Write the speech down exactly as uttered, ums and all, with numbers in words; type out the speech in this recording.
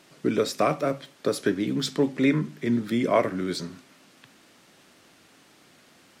will das Start-up das Bewegungsproblem in V R lösen.